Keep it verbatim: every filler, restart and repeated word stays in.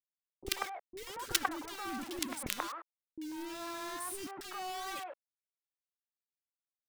今から本番できるんですか？すごい。